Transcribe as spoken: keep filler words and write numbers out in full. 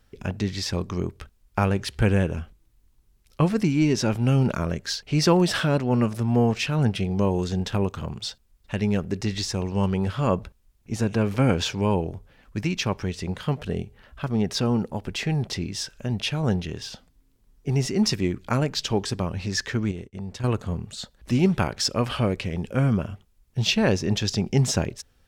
at Digicel Group, Alex Pereira. Over the years I've known Alex, he's always had one of the more challenging roles in telecoms. Heading up the Digicel roaming hub is a diverse role, with each operating company having its own opportunities and challenges. In his interview, Alex talks about his career in telecoms, the impacts of Hurricane Irma, and shares interesting insights